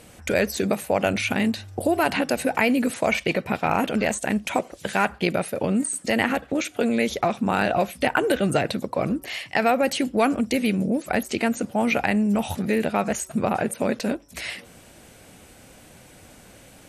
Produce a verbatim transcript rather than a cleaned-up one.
aktuell zu überfordern scheint. Robert hat dafür einige Vorschläge parat und er ist ein Top-Ratgeber für uns, denn er hat ursprünglich auch mal auf der anderen Seite begonnen. Er war bei Tube One und Divimove, als die ganze Branche ein noch wilderer Westen war als heute.